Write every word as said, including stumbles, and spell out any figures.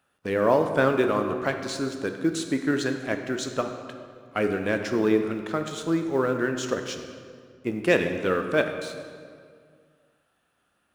They are all founded on the practices that good speakers and actors adopt, either naturally and unconsciously or under instruction, in getting their effects.